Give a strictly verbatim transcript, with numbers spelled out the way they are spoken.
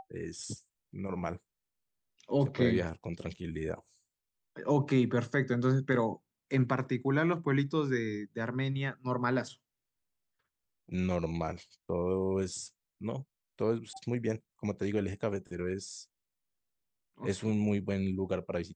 es normal, se Ok, puede viajar con tranquilidad. ok, perfecto. Entonces, pero en particular los pueblitos de, de Armenia, normalazo. Normal, todo es, no, todo es muy bien. Como te digo, el eje cafetero es, es Ok. un muy buen lugar para visitar.